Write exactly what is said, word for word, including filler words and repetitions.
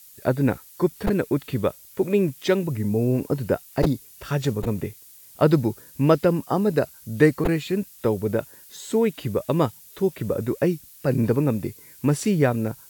ꯑꯗꯨꯅ ꯀꯨꯞꯊꯅ ꯎꯠꯈꯤꯕ ꯄꯨꯛꯅꯤꯡ ꯆꯪꯕꯒꯤ ꯃꯑꯣꯡ ꯑꯗꯨꯗ ꯑꯩ ꯊꯥꯖꯕ ꯉꯝꯗꯦ꯫ ꯑꯗꯨꯕꯨ ꯃꯇꯝ ꯑꯃꯗ ꯗꯦꯀꯣꯔꯦꯁꯟ ꯇꯧꯕꯗ ꯁꯣꯏꯈꯤꯕ ꯑꯃ ꯊꯣꯛꯈꯤꯕ ꯑꯗꯨ ꯑꯩ ꯄꯟꯗꯕ ꯉꯝꯗꯦ꯫ ꯃꯁꯤ ꯌꯥꯝꯅ